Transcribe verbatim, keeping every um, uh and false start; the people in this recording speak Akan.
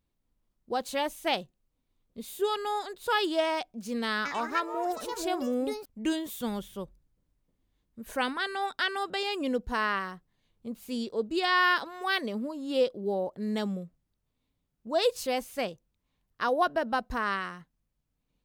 Wɔkyerɛ sɛ, nsuo no ntɔyɛ gyina ɔhamu nkyɛmu dunson so. Mframa no ano bɛyɛ nwunu paa, nti obiara mmoa ne ho yie wɔ nna mu. Yei kyerɛ sɛ, awɔ bɛba paa.